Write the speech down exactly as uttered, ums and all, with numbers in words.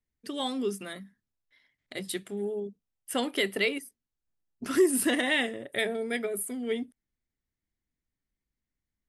muito longos, né? É tipo, são o quê? Três? Pois é, é um negócio muito.